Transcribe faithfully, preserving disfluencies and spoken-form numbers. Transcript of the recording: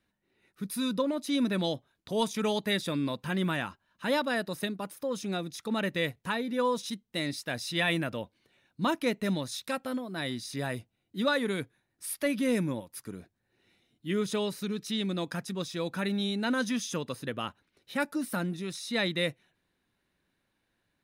普通どのチームでも投手ローテーションの谷間や早々と先発投手が打ち込まれて大量失点した試合など、負けても仕方のない試合、いわゆる捨てゲームを作る。優勝するチームの勝ち星を仮にななじゅっしょうとすれば、ひゃくさんじゅうしあいで